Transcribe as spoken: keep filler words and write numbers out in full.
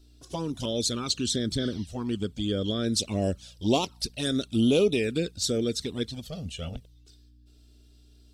phone calls, and Oscar Santana informed me that the uh, lines are locked and loaded. So let's get right to the phone, shall we?